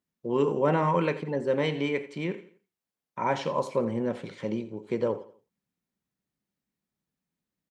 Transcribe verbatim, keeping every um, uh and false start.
و وأنا هاقول لك هنا زمايل ليّا كتير عاشوا أصلًا هنا في الخليج وكده و